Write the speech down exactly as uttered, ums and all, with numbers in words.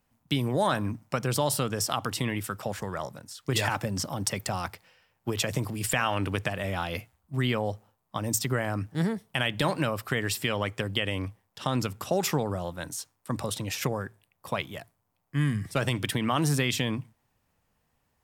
being one, but there's also this opportunity for cultural relevance, which yeah. happens on TikTok, which I think we found with that A I reel on Instagram. Mm-hmm. And I don't know if creators feel like they're getting tons of cultural relevance from posting a short quite yet. Mm. So I think between monetization,